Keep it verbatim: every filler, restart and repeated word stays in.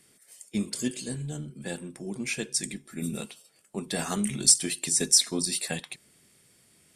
In Drittländern werden Bodenschätze geplündert, und der Handel ist durch Gesetzlosigkeit geprägt.